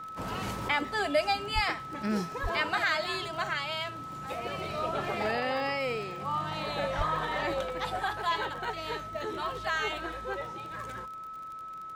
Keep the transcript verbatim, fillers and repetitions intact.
แอมตื่นได้ไงเนี่ยแอมมาหาลีหรือมาหาแอมเฮ้ยโอ้ยโอ้ยเจ็บน้องชาย